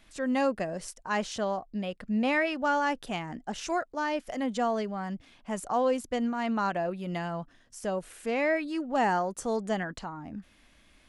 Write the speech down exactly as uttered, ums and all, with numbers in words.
or no ghost, I shall make merry while I can. A short life and a jolly one has always been my motto, you know, so fare you well till dinner time."